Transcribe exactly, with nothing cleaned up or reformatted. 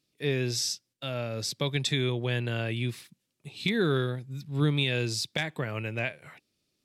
is uh, spoken to when uh, you f- hear Rumia's background and that